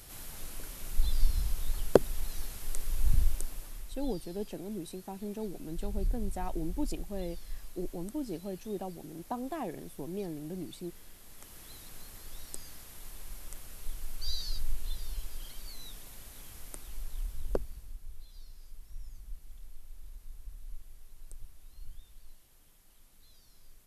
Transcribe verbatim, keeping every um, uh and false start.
所以我觉得整个女性发生中，我们就会更加，我们不仅会，我我们不仅会注意到我们当代人所面临的女性，